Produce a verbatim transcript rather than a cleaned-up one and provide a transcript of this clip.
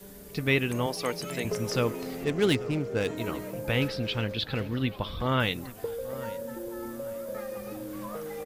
activated and all sorts of things. And so it really seems that, you know, banks in China are just kind of really behind